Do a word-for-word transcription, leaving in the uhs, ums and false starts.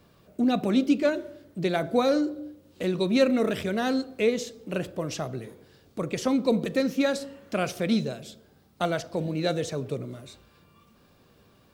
Una política de la cual el gobierno regional es responsable, porque son competencias transferidas a las comunidades autónomas.